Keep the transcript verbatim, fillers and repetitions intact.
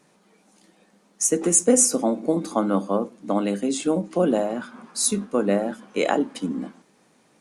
Cette espèce se rencontre en Europe dans les régions polaires, subpolaires et alpines.